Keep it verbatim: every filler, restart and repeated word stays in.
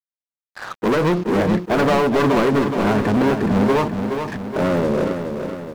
والله بص، يعني انا بقى برضه بعيد هكمل لك الموضوع. آه